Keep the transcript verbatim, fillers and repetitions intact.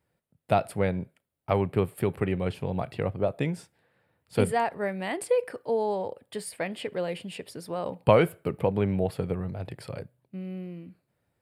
that's when I would feel, feel pretty emotional. I might tear up about things. So is that romantic or just friendship relationships as well? Both, but probably more so the romantic side. Mm.